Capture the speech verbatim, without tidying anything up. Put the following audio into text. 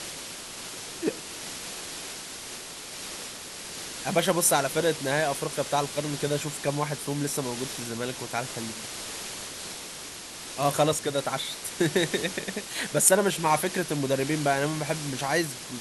يا باشا بص على فرقه نهائي افريقيا بتاع القرن كده، شوف كام واحد فيهم لسه موجود في الزمالك وتعالى خليك. اه خلاص كده اتعشت. بس انا مش مع فكره المدربين بقى، انا ما بحب، مش عايز